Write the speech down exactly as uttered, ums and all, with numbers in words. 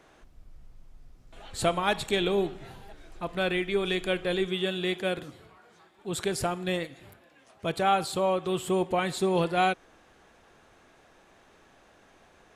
समाज के लोग अपना रेडियो लेकर, टेलीविज़न लेकर उसके सामने पचास, सौ, दो सौ, पाँच सौ, हज़ार